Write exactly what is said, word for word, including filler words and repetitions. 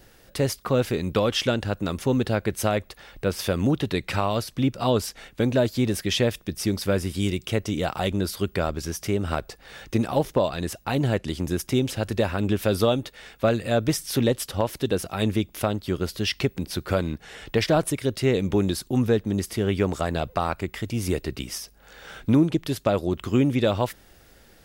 Testkäufe in Deutschland hatten am Vormittag gezeigt, das vermutete Chaos blieb aus, wenngleich jedes Geschäft bzw. jede Kette ihr eigenes Rückgabesystem hat. Den Aufbau eines einheitlichen Systems hatte der Handel versäumt, weil er bis zuletzt hoffte, das Einwegpfand juristisch kippen zu können. Der Staatssekretär im Bundesumweltministerium Rainer Barke kritisierte dies. Nun gibt es bei Rot-Grün wieder Hoffnung.